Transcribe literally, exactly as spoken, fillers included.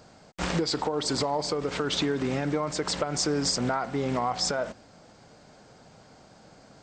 This, of course, is also the first year the ambulance expenses not being offset